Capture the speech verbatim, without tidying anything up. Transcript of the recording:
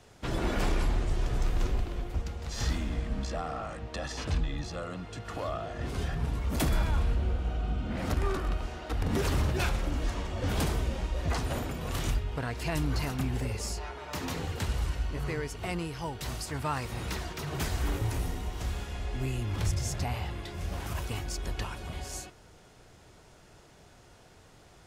Seems our destinies are intertwined. But I can tell you this. If there is any hope of surviving, we must stand against the darkness.